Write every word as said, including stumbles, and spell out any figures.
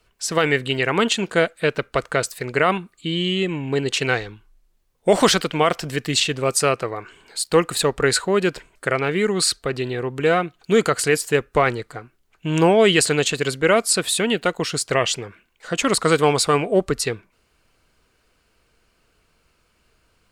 С вами Евгений Романченко, это подкаст Финграмм, и мы начинаем. Ох уж этот март две тысячи двадцатого. Столько всего происходит. Коронавирус, падение рубля, ну и как следствие паника. Но если начать разбираться, все не так уж и страшно. Хочу рассказать вам о своем опыте.